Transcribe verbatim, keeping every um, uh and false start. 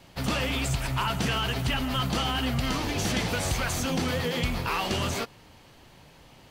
Please, I've gotta get my body moving, shake the stress away. I was